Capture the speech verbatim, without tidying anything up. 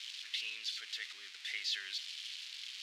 teams, particularly the Pacers.